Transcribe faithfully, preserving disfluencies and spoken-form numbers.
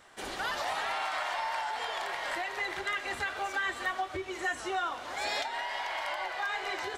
C'est maintenant que ça commence la mobilisation. On va aller